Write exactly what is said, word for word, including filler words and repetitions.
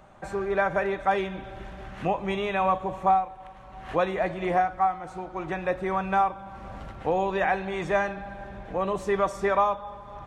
إلى فريقين مؤمنين وكفار، ولأجلها قام سوق الجنة والنار، ووضع الميزان ونصب الصراط